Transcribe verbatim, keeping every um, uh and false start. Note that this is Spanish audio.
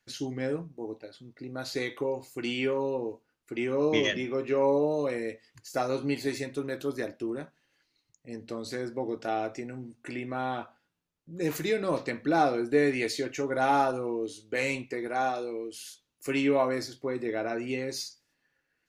es húmedo, Bogotá es un clima seco, frío, frío, Bien. digo yo, eh, está a dos mil seiscientos metros de altura, entonces Bogotá tiene un clima de frío, no, templado, es de dieciocho grados, veinte grados, frío a veces puede llegar a diez,